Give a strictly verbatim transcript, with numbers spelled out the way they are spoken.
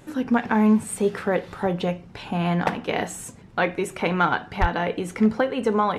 It's like my own secret project pan, I guess. Like this Kmart powder is completely demolished.